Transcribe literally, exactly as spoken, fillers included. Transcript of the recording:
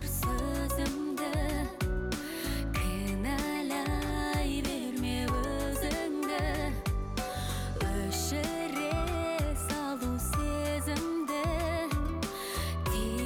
Sözümde kınalay verme özünde, öşüre saldu sezimde.